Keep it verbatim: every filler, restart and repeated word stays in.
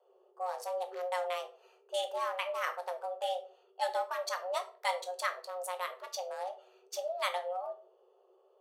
của doanh nghiệp hàng đầu này, thì theo lãnh đạo của tổng công ty, yếu tố quan trọng nhất cần chú trọng trong giai đoạn phát triển mới chính là đội ngũ.